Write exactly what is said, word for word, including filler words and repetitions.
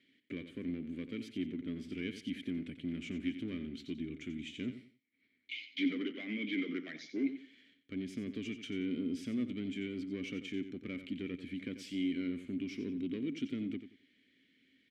Platformy Obywatelskiej, Bogdan Zdrojewski, w tym takim naszym wirtualnym studiu oczywiście. Dzień dobry panu, dzień dobry państwu. Panie senatorze, czy Senat będzie zgłaszać poprawki do ratyfikacji Funduszu Odbudowy, czy ten